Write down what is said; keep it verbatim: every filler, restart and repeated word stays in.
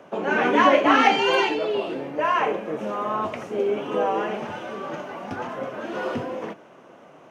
Dai, dai, dai! Dai! No, sì, dai.